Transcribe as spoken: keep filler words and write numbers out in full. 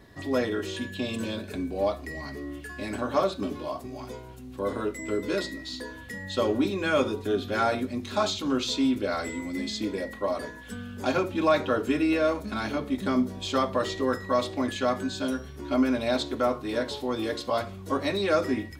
Later, she came in and bought one, and her husband bought one for her, their business. So we know that there's value, and customers see value when they see that product. I hope you liked our video, and I hope you come shop our store at Cross Point Shopping Center. Come in and ask about the X four, the X five, or any other